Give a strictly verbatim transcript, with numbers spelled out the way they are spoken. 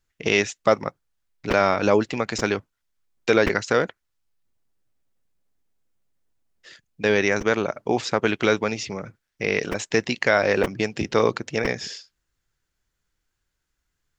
Es Batman, la, la última que salió. ¿Te la llegaste a ver? Deberías verla. Uf, esa película es buenísima. Eh, la estética, el ambiente y todo que tienes.